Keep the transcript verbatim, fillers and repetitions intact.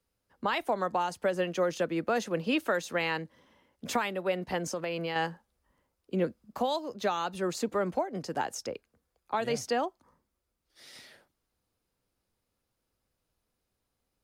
My former boss, President George W. Bush, when he first ran, trying to win Pennsylvania, you know, coal jobs are super important to that state. Are yeah. they still?